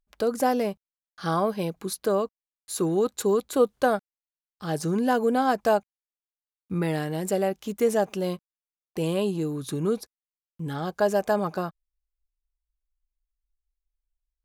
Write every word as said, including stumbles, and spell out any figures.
सप्तक जालें हांव हें पुस्तक सोद सोद सोदतां, आजून लागुना हाताक. मेळना जाल्यार कितें जातलें तें येवजूनच नाका जाता म्हाका.